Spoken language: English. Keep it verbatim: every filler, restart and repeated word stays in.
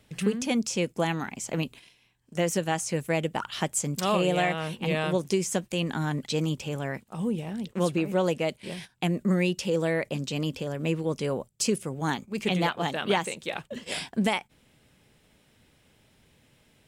which mm-hmm. we tend to glamorize. I mean, those of us who have read about Hudson Taylor, oh, yeah, and yeah. we'll do something on Jenny Taylor. Oh, yeah. Will be right. really good. Yeah. And Marie Taylor and Jenny Taylor, maybe we'll do two for one. We could do that, that with one. them, yes. I think, yeah. yeah. But